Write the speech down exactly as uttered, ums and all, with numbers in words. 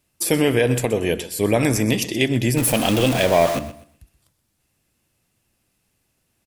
Kurzfilme werden toleriert, solange sie nicht eben diesen von anderen erwarten.